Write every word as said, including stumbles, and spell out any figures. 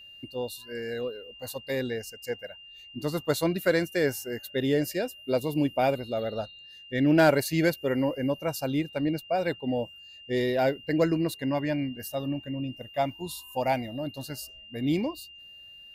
eh, pues hoteles, etcétera. Entonces, pues son diferentes experiencias, las dos muy padres, la verdad. En una recibes, pero en, en otra salir también es padre, como eh, tengo alumnos que no habían estado nunca en un intercampus foráneo, ¿no? Entonces venimos